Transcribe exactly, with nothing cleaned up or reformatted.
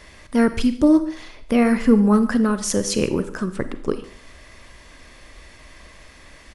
There are people there whom one could not associate with comfortably.